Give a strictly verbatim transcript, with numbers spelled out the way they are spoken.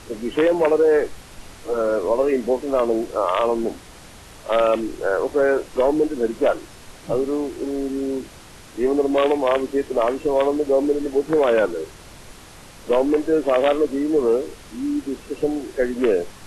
വിഷയം വളരെ വളരെ ഇമ്പോർട്ടന്റ് ആണ് ആണെന്നും ഒക്കെ ഗവൺമെന്റ് ധരിച്ചാൽ അതൊരു ഒരു നിയമനിർമ്മാണം ആ വിഷയത്തിൽ ആവശ്യമാണെന്ന് ഗവൺമെന്റിന് ബോധ്യമായാൽ ഗവൺമെന്റ് സാധാരണ ചെയ്യുന്നത് ഈ ഡിസ്കഷൻ കഴിഞ്ഞ്